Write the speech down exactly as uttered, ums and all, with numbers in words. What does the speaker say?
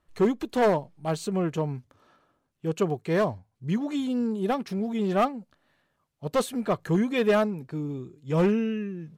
교육부터 말씀을 좀 여쭤볼게요. 미국인이랑 중국인이랑 어떻습니까? 교육에 대한 그 열,